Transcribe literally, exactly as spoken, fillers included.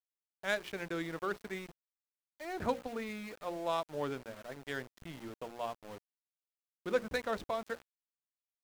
at Shenandoah University, and hopefully a lot more than that. I can guarantee you it's a lot more than that. We'd like to thank our sponsor,